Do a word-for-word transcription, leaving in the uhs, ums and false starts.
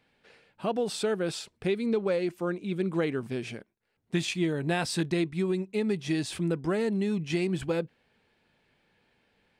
Hubble's service paving the way for an even greater vision. This year, NASA debuting images from the brand new James Webb